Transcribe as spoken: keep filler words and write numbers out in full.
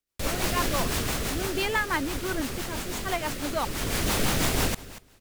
नों बे लामानि गोरोन्थि फारसे सालायगासिनो दं।